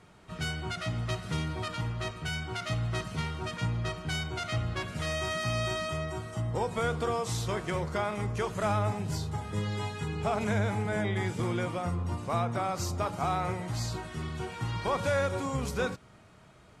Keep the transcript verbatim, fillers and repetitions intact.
Ο Πέτρος, ο Γιώχαν και ο Φραντς ανέμελοι δούλευαν πάντα στα τάγκς. Ποτέ τους δεν